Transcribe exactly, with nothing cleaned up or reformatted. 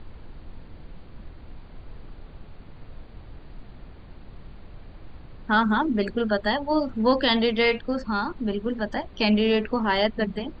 हाँ हाँ बिल्कुल पता है, वो वो कैंडिडेट को, हाँ बिल्कुल पता है, कैंडिडेट को हायर करते हैं।